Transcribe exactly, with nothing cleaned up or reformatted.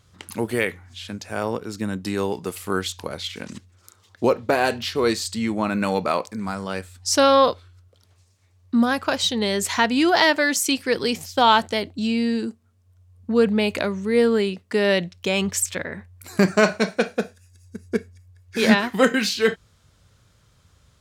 Okay, Chantel is going to deal the first question. What bad choice do you want to know about in my life? So, my question is, have you ever secretly thought that you would make a really good gangster? Yeah. For sure.